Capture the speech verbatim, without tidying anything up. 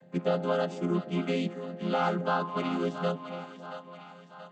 पिता द्वारा शुरू की गई लाल बाग परियोजना